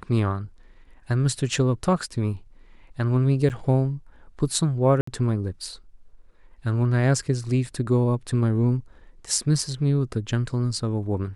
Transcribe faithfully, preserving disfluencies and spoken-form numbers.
me on, and Mister Chillip talks to me, and when we get home, puts some water to my lips, and when I ask his leave to go up to my room, dismisses me with the gentleness of a woman.